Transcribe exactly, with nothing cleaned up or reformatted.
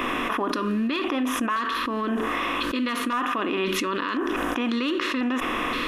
Foto mit dem Smartphone in der Smartphone-Edition an. Den Link findest